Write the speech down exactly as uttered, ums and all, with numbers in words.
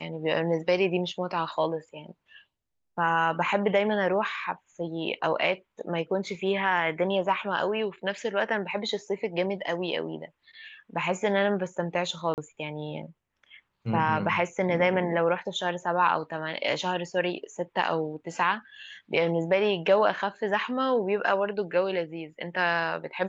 يعني بيبقى بالنسبة لي دي مش متعة خالص يعني. فبحب دايما اروح في اوقات ما يكونش فيها الدنيا زحمة قوي، وفي نفس الوقت انا ما بحبش الصيف الجامد قوي قوي ده، بحس ان انا ما بستمتعش خالص يعني. امم. فبحس ان دايما لو رحت في شهر سبعة او تمانية، شهر سوري ستة او تسعة، بيبقى بالنسبة لي الجو اخف زحمة، وبيبقى برضه الجو لذيذ. انت بتحب